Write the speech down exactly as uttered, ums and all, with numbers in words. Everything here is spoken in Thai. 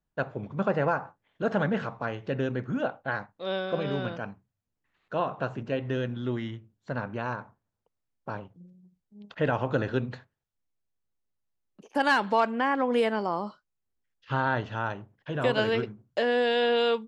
แต่ผมก็ไม่เข้าใจว่าแล้วทำไมไม่ขับไปจะเดินไปเพื่ออ่ะเก็ไม่รู้เหมือนออกันก็ตัดสินใจเดินลุยสนามหญ้าไปให้เราเขาเกิดอะไรขึ้นสนามบอลหน้าโรงเรียนอะเหรอใช่ใช่ให้เราเกิดอะไรขึ้นเออ